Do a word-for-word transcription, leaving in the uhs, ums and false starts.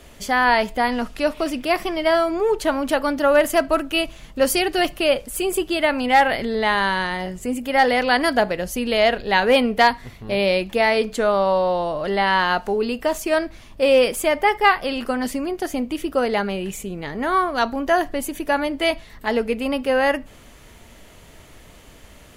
Ya está en los kioscos y que ha generado mucha, mucha controversia, porque lo cierto es que sin siquiera mirar la, sin siquiera leer la nota, pero sí leer la venta uh-huh. eh, que ha hecho la publicación, eh, se ataca el conocimiento científico de la medicina, ¿no? Apuntado específicamente a lo que tiene que ver